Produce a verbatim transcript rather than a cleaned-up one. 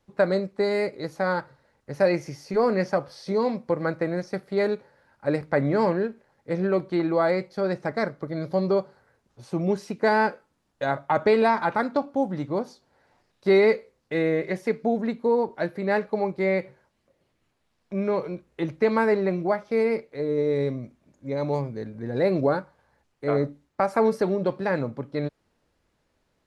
justamente esa, esa decisión, esa opción por mantenerse fiel al español es lo que lo ha hecho destacar, porque en el fondo su música a- apela a tantos públicos que eh, ese público al final como que no, el tema del lenguaje, eh, digamos, de, de la lengua, Claro. eh, pasa a un segundo plano, porque en